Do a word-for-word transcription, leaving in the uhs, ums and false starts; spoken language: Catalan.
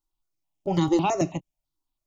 Una vegada fet